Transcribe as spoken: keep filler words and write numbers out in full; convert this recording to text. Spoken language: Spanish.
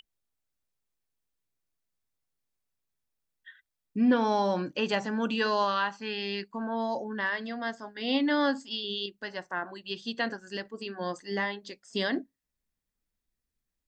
No, ella se murió hace como un año más o menos y pues ya estaba muy viejita, entonces le pusimos la inyección.